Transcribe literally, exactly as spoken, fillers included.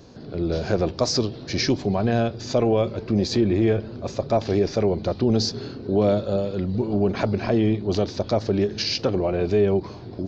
هذا القصر باش يشوفوا معناها الثروه التونسيه اللي هي الثقافه، هي الثروه نتاع تونس. ونحب نحيي وزاره الثقافه اللي اشتغلوا على هذايا